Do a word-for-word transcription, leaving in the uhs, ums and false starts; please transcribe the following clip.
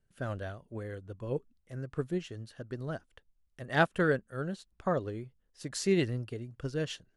found out where the boat and the provisions had been left, and after an earnest parley succeeded in getting possession.